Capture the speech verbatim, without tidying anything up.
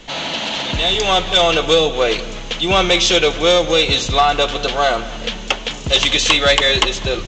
And now you want to put on the wheel weight. You want to make sure the wheel weight is lined up with the rim. As you can see right here, it's the